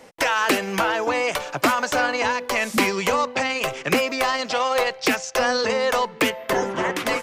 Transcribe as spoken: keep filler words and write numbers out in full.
got in my way. I promise, honey, I can feel your pain, and maybe I enjoy it just a little bit.